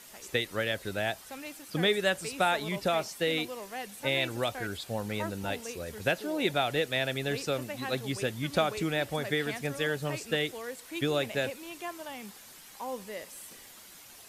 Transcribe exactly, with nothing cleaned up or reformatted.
State right after that. So maybe that's a spot, Utah State and Rutgers for me in the night slate. But that's really about it, man. I mean, there's some, like you said, Utah two and a half point favorites against Arizona State. Feel like that. All this.